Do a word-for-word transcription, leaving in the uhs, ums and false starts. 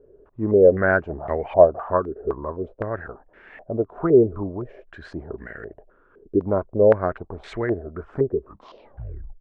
You may imagine how hard-hearted her lovers thought her, and the queen, who wished to see her married, did not know how to persuade her to think of it.